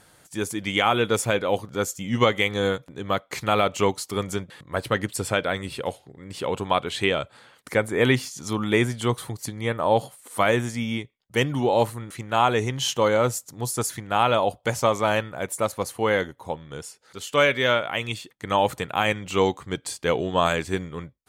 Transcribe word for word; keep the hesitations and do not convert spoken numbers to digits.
Das Ideale, dass halt auch, dass die Übergänge immer Knaller-Jokes drin sind. Manchmal gibt's das halt eigentlich auch nicht automatisch her. Ganz ehrlich, so Lazy-Jokes funktionieren auch, weil sie, wenn du auf ein Finale hinsteuerst, muss das Finale auch besser sein als das, was vorher gekommen ist. Das steuert ja eigentlich genau auf den einen Joke mit der Oma halt hin und